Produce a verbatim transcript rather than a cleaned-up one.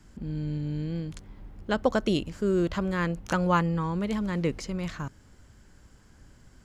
อืมแล้วปกติคือทำงานกลางวันเนาะไม่ได้ทำงานดึกใช่ไหมคะ